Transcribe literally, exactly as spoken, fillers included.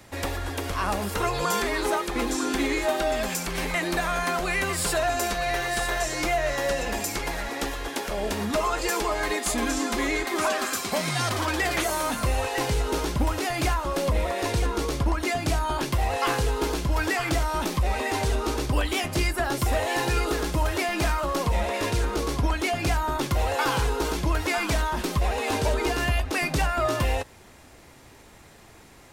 I'll throw my hands up in the air and I will say, yeah. Oh Lord, you're worthy to be praised. Hey, now pull it out, pull it out, pull it out, pull it out, pull it Jesus, pull it out, pull it out, pull it out. Oh yeah, let me go.